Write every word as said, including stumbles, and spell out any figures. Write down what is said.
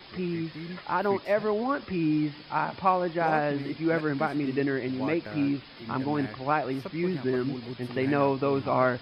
peas. I don't ever want peas. I apologize if you ever invite me to dinner and you make peas. I'm going to politely refuse them and say, no, those are